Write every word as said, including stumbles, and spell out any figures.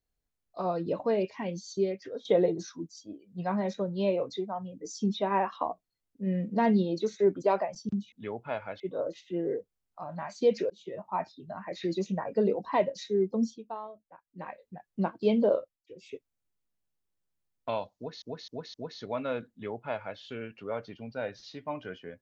呃，也会看一些哲学类的书籍。你刚才说你也有这方面的兴趣爱好，嗯，那你就是比较感兴趣流派还是的是呃哪些哲学话题呢？还是就是哪一个流派的？是东西方哪哪哪哪边的哲学？哦，我喜我喜我喜我喜欢的流派还是主要集中在西方哲学。